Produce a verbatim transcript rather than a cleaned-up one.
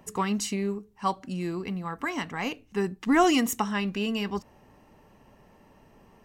It's going to help you in your brand, right? The brilliance behind being able to